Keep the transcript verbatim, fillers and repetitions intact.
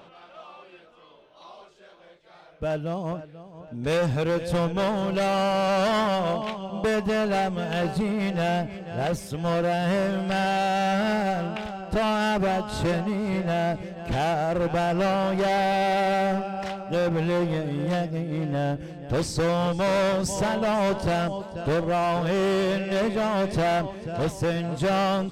بلا مهر تو مولا به دلم عزینه رسم و ره من تا ابد شنینه کربلای قبله یقینه تو صوم و صلاتم تو راه نجاتم حسین جان